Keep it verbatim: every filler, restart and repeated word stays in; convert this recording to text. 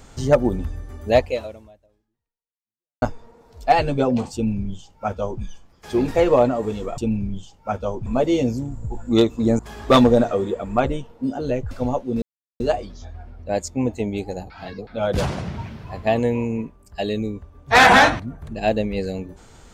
Yabo ne. Za ka yi auren mata hudu? Ai annabi ya umarce mu yi mata hudu. To in kai ba wani abu ne ba, ce mu yi mata hudu. Amma dai yanzu yanzu ba magana aure, amma dai in Allah ya kama haƙo ne za a yi. A cikin mutum biyu ka da haɗu. Da da. Tsakanin Alinu da Adam ya zango.